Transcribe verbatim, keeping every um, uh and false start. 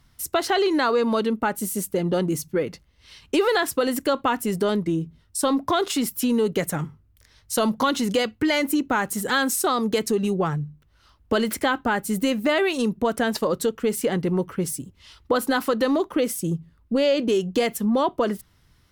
especially now wey modern party system don dey spread. Even as political parties don dey, some countries still no get am. Some countries get plenty parties and some get only one. Political parties dey very important for autocracy and democracy, but na for democracy wey dey get more political